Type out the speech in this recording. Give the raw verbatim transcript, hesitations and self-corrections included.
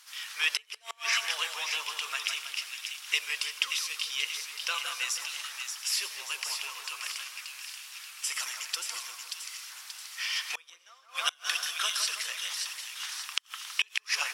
me déclenche mon répondeur automatique et me dit tout ce qui est dans ma maison sur mon répondeur automatique. C'est quand même étonnant. Moyennant un petit code secret.